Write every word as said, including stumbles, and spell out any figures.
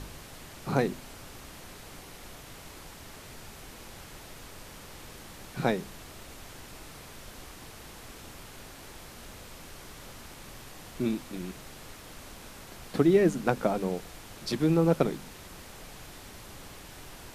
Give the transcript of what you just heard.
はい。はい。うんうん。とりあえずなんかあの自分の中の